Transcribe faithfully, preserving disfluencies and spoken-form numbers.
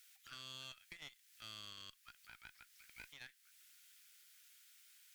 ờ, cái gì ờ, bạn bạn bạn bạn bạn bạn gì đấy